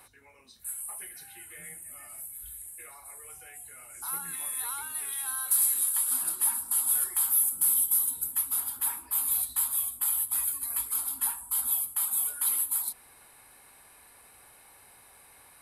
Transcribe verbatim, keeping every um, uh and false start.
Be one of those. I think it's a key game. Uh, you know, I really think uh, it's going to be hard to get to the distance. Very